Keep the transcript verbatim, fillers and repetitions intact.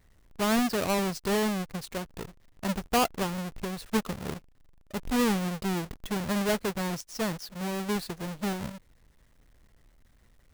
Lines are always daringly constructed, and the thought line appears frequently, appealing indeed to an unrecognized sense more elusive than hearing.